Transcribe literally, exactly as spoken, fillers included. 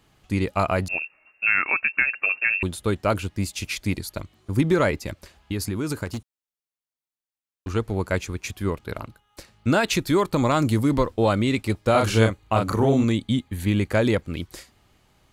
четыре а один будет стоить также тысяча четыреста. Выбирайте, если вы захотите уже повыкачивать четвертый ранг. На четвертом ранге выбор у Америки также огромный и великолепный.